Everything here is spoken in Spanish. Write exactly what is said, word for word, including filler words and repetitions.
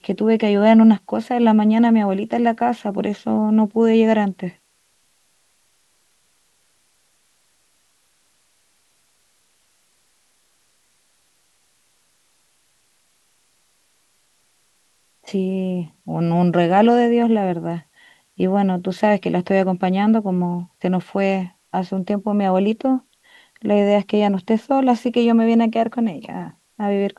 que tuve que ayudar en unas cosas en la mañana a mi abuelita en la casa, por eso no pude llegar antes. Sí, un, un regalo de Dios, la verdad. Y bueno, tú sabes que la estoy acompañando, como se nos fue hace un tiempo mi abuelito. La idea es que ella no esté sola, así que yo me vine a quedar con ella, a vivir